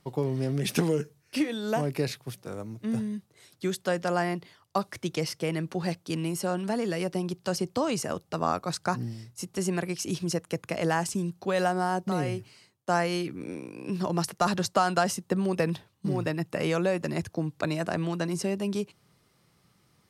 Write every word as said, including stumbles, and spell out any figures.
kokoelmia, mistä voi, Kyllä. voi keskustella. Mutta. Mm. Just toi tällainen aktikeskeinen puhekin, niin se on välillä jotenkin tosi toiseuttavaa, koska mm. sitten esimerkiksi ihmiset, ketkä elää sinkkuelämää tai, niin. tai mm, omasta tahdostaan tai sitten muuten, mm. muuten, että ei ole löytäneet kumppania tai muuta, niin se on jotenkin